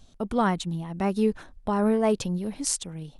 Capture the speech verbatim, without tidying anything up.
Oblige me, I beg you, by relating your history.